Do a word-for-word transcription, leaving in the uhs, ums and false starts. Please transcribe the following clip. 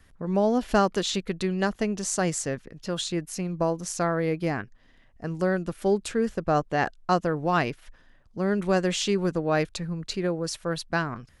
Romola felt that she could do nothing decisive until she had seen Baldassare again, and learned the full truth about that other wife, learned whether she were the wife to whom Tito was first bound.